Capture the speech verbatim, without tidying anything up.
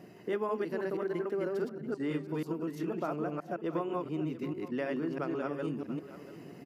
এবং এখানে তোমরা দেখতে পাচ্ছ যে প্রশ্নগুলো ছিল বাংলা এবং হিন্দিতে, ল্যাঙ্গুয়েজ বাংলা এবং হিন্দি।